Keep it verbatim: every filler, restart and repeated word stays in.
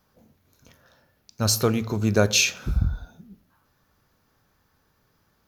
Na stoliku widać